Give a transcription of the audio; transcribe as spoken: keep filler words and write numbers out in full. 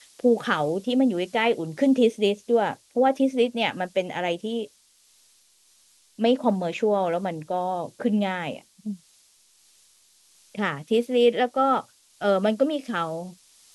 ภูเขาที่มันอยู่ใกล้ๆอุ่นขึ้นทิสลิสด้วยเพราะว่าทิสลิสเนี่ยมันเป็นอะไรที่ไม่คอมเมอร์ชวลแล้วมันก็ขึ้นง่ายอ่ะค่ะทิสลิสแล้วก็เออมันก็มีเขา